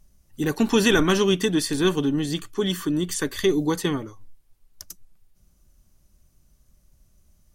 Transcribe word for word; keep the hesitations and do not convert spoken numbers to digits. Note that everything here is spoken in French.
Il a composé la majorité de ses œuvres de musique polyphonique sacrée au Guatemala.